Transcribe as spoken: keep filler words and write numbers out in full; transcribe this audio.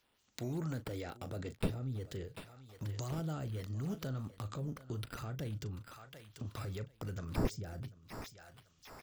पूर्णतया अवगच्छामि यत् बालाय नूतनम् अकौण्ट् उद्घाटयितुं भयप्रदं स्यात्।